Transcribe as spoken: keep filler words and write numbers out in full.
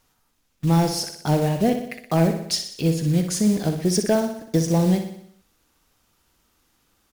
Mozarabic art is a mixing of Visigoth, Islamic